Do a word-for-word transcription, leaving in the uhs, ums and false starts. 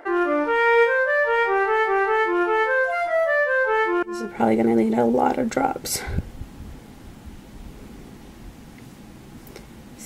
This is probably going to need a lot of drops.